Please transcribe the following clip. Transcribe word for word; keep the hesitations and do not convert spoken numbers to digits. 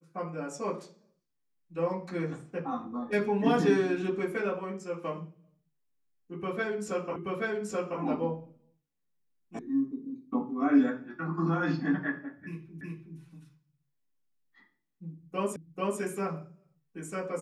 femme de la sorte. Donc, euh, Ah, et pour moi, ouais. je, je préfère d'abord une seule femme. Je préfère une seule femme. Je préfère une seule femme d'abord. T'encourage, je t'encourage. Donc, c'est ça. C'est ça parce